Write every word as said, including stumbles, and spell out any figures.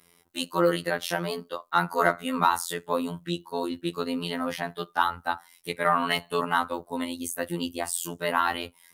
piccolo ritracciamento ancora più in basso e poi un picco, il picco del millenovecentottanta, che però non è tornato come negli Stati Uniti a superare